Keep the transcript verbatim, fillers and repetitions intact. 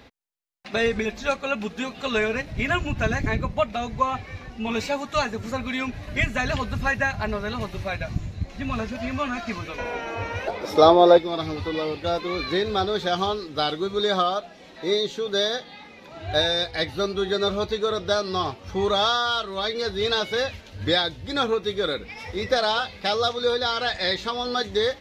military बुद्धि लयरे इना मुताले कांको बड़ दाग मलेशिया तो आज फुसार करियो इन जाइले हद फायदा आ न जाइले हद फायदा जी मलेशिया टीम ना की बुझो अस्सलाम वालेकुम व रहमतुल्लाहि व बरकातहू जिन मानुष এখন জারগুই বলি হত এই সুদে একজন দুজনের হতি করে দেন না পুরা রোহিঙ্গা জিন আছে ব্যাগিনের হতি করে ইতারা খেলা বলি হইলে আর এই সময়ের মধ্যে